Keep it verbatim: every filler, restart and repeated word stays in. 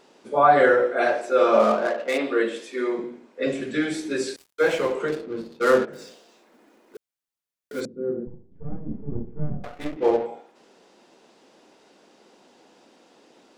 choir at, uh, at Cambridge to introduce this special Christmas service. Christmas service trying to attract people